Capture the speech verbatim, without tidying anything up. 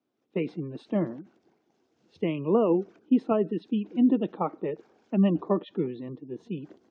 facing the stern. Staying low, he slides his feet into the cockpit and then corkscrews into the seat.